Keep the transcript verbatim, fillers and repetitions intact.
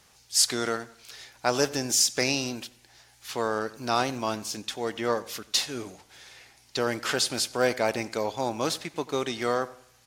scooter. I lived in Spain for nine months and toured Europe for two. During Christmas break, I didn't go home. Most people go to Europe